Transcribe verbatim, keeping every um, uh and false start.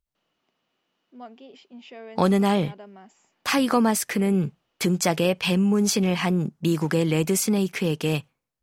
어느 날 타이거 마스크는 등짝에 뱀 문신을 한 미국의 레드 스네이크에게